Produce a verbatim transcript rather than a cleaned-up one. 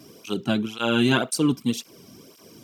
Także ja absolutnie się